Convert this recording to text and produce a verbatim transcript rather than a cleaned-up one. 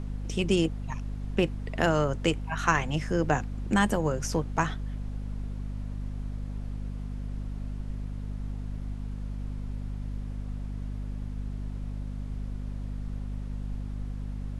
ที่ดีอะปิดเอ่อติดตาข่ายนี่คือแบบน่าจะเวิร์กสุดเปล่า